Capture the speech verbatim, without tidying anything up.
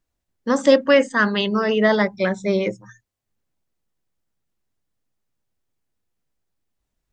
No sé, pues ameno ir a la clase esa.